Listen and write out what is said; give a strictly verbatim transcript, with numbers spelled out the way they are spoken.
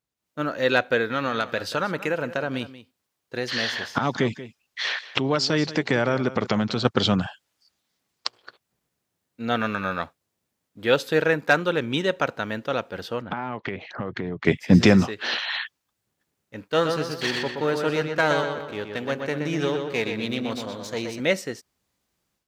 No, no, eh, la per, no, no, la persona me quiere rentar a mí. Tres meses. Ah, ok. Tú vas a irte a quedar al departamento de esa persona. No, no, no, no, no. Yo estoy rentándole mi departamento a la persona. Ah, ok, ok, ok. Sí, entiendo. Sí, sí. Entonces estoy un poco desorientado porque yo tengo entendido que el mínimo son seis meses.